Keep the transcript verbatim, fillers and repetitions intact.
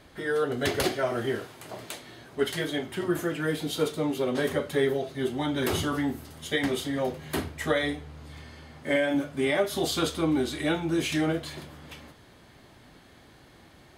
here and the makeup counter here, which gives him two refrigeration systems and a makeup table, his window, his serving stainless steel tray. And the Ansell system is in this unit.